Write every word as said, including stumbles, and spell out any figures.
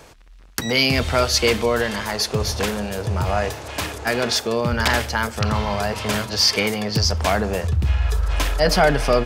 Being a pro skateboarder and a high school student is my life. I go to school and I have time for a normal life, you know? Just skating is just a part of it. It's hard to focus